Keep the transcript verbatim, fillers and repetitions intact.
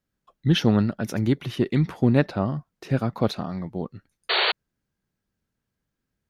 Mischungen als angebliche Impruneta Terracotta angeboten.